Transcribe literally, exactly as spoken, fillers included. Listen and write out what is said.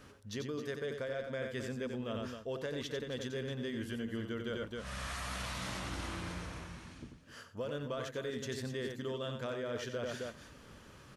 Cıbıltepe Kayak Merkezi'nde bulunan otel işletmecilerinin de yüzünü güldürdü. Van'ın Başkale ilçesinde etkili olan kar yağışı da